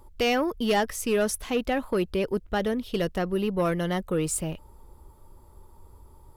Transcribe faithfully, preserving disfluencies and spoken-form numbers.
তেওঁ ইয়াক চিৰস্থায়িতাৰ সৈতে উৎপাদনশীলতা বুলি বৰ্ণনা কৰিছে।